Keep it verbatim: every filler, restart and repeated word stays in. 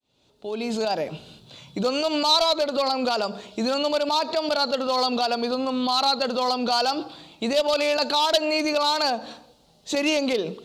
പോലീസുകാരെ, ഇതൊന്നും മാറാത്തിടത്തോളം കാലം, ഇതിനൊന്നും ഒരു മാറ്റം വരാത്തിടത്തോളം കാലം, ഇതൊന്നും മാറാത്തിടത്തോളം കാലം ഇതേപോലെയുള്ള കാടൻ നീതികളാണ് ശരിയെങ്കിൽ